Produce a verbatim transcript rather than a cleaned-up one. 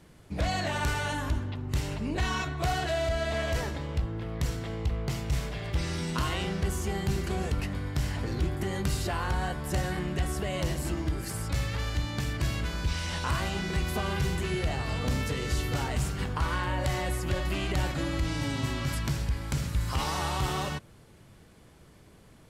Bella Napoli. Ein bisschen Glück liegt im Schatten des Vesuvs. Ein Blick von dir und ich weiß, alles wird wieder gut.